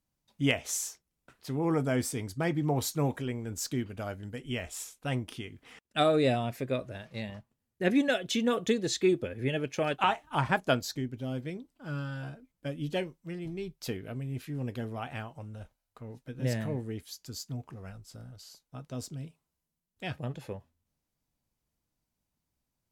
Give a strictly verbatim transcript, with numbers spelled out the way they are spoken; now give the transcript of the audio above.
Yes, to all of those things. Maybe more snorkeling than scuba diving, but yes, thank you. Oh, yeah, I forgot that, yeah. Have you not? Do you not do the scuba? Have you never tried that? I, I have done scuba diving, uh, but you don't really need to. I mean, if you want to go right out on the coral, but there's yeah. coral reefs to snorkel around, so that's, that does me. Yeah. Wonderful.